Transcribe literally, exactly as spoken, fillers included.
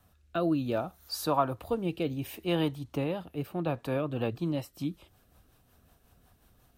Awiya sera le premier calife héréditaire et fondateur de la dynastie